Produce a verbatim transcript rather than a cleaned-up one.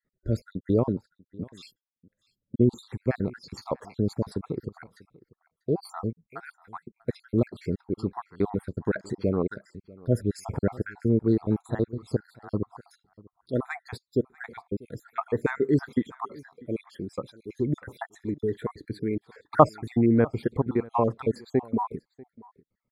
personally beyond needs to develop to stop things not to do. Also, election, which will probably honor for the Brexit generally, possibly second up everything will be on the table. So, and I think just to pick up with this, if there is a future election such as this, it will effectively be a choice between customers and new membership, probably a large place of supermarkets.